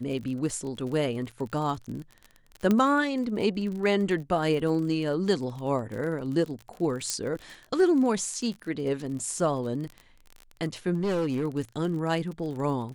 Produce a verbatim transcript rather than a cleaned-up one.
may be whistled away and forgotten. The mind may be rendered by it only a little harder, a little coarser, a little more secretive and sullen, and familiar with unrightable wrong.